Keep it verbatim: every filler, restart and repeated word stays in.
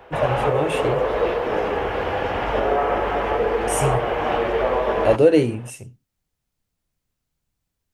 Sim, adorei, sim.